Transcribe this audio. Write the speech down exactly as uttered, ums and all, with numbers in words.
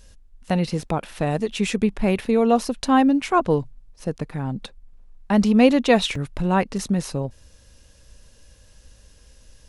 "Then it is but fair that you should be paid for your loss of time and trouble," said the Count, and he made a gesture of polite dismissal.